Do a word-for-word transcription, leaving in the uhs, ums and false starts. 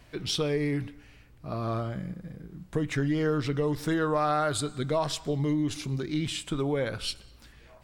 saved. Uh, preacher years ago theorized that the gospel moves from the east to the west.